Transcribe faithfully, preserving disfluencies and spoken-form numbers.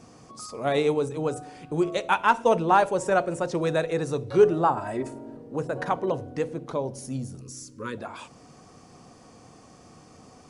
Right? It was, it was, it, I, I thought life was set up in such a way that it is a good life with a couple of difficult seasons, right?